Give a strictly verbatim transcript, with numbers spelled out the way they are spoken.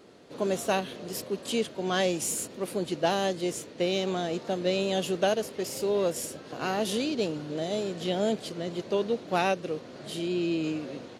Começar a discutir com mais profundidade esse tema e também ajudar as pessoas a agirem, né, diante, né, de todo o quadro de